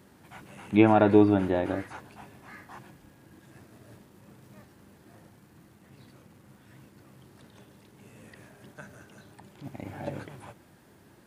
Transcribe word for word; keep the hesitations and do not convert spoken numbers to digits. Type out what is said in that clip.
ये हमारा दोस्त बन जाएगा।